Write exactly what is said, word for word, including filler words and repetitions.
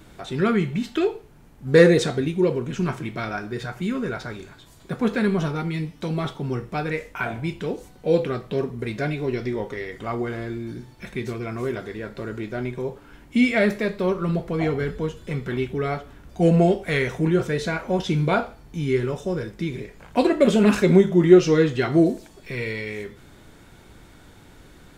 Si no lo habéis visto, ver esa película porque es una flipada, El desafío de las águilas. Después tenemos a Damien Thomas como el padre Albito, otro actor británico. Yo digo que Clawell, el escritor de la novela, quería actores británicos. Y a este actor lo hemos podido ver pues en películas como eh, Julio César o Sinbad y El ojo del tigre. Otro personaje muy curioso es Yabu. Eh,